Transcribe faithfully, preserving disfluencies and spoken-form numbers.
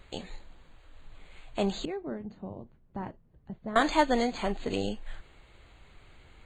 And here we're told that a sound has an intensity